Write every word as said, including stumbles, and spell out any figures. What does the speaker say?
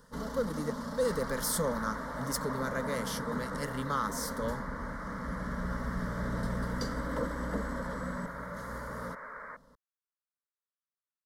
Ma poi mi dite, vedete Persona, il disco di Marrakesh, come è rimasto?